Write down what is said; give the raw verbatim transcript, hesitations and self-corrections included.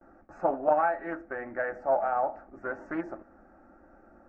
So why is being gay so out this season?